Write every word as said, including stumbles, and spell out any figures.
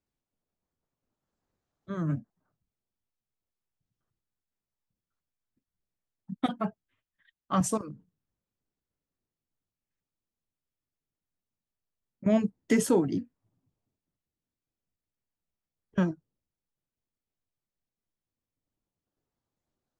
うん。あ、そう。モンテソーリ。うん。